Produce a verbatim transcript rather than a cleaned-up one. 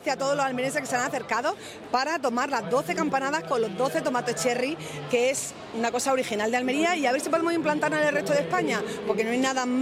A todos los almerienses que se han acercado para tomar las doce campanadas con los doce tomates cherry, que es una cosa original de Almería, y a ver si podemos implantarla en el resto de España, porque no hay nada más